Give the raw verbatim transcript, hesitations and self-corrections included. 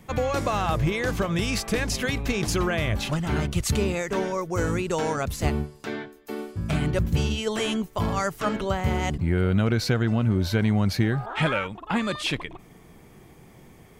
Boy Bob here from the East tenth Street Pizza Ranch. When I get scared or worried or upset and I'm feeling far from glad. You notice everyone who's anyone's here? Hello, I'm a chicken.